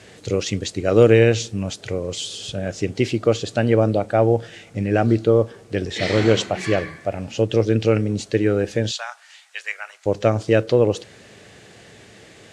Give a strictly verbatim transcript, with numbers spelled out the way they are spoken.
Nuestros investigadores, nuestros eh, científicos se están llevando a cabo en el ámbito del desarrollo espacial. Para nosotros, dentro del Ministerio de Defensa, es de gran importancia todos los